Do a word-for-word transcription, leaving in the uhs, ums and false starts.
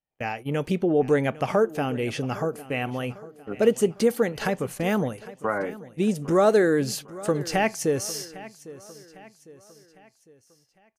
that. You know, people will bring up the Hart Foundation, the Hart family, but it's a different type of family. Right. These brothers from Texas